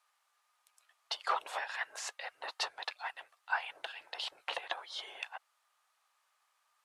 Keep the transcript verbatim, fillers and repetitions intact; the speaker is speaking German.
Die Konferenz endete mit einem eindringlichen Plädoyer an